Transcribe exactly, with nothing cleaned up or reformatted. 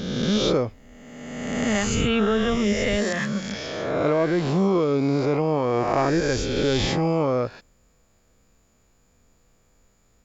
Alors avec vous, euh, nous allons euh, parler de la situation euh,